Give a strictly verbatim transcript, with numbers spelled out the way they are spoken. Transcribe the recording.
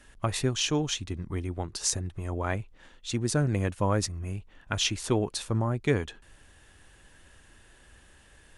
I feel sure she didn't really want to send me away. She was only advising me, as she thought, for my good.